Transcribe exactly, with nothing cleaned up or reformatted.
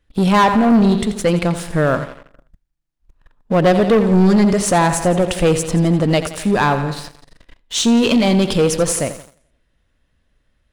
He had no need to think of her. Whatever the ruin and disaster that faced him in the next few hours, she in any case was safe.